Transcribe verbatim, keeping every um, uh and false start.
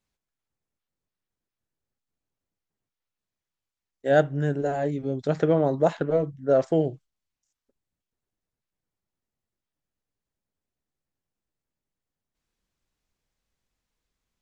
يا ابن اللعيبة، بتروح تبيعهم على البحر بقى بضعفهم.